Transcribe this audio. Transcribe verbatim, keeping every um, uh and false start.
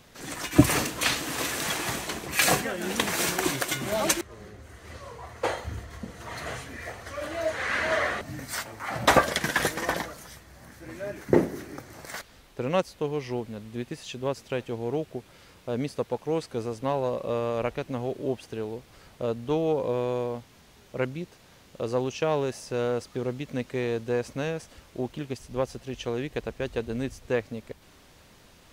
тринадцятого жовтня дві тисячі двадцять третього року місто Покровське зазнало ракетного обстрілу. До робіт залучались співробітники Де Ес Не Ес у кількості двадцять три чоловіка та п'ять одиниць техніки.